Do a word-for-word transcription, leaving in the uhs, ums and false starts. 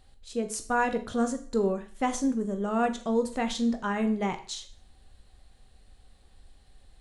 She had spied a closet door fastened with a large old-fashioned iron latch.